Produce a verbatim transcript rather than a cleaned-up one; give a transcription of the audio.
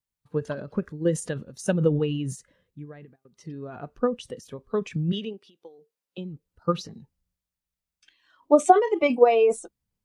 with a quick list of, of some of the ways you write about to uh, approach this, to approach meeting people in person. Well, some of the big ways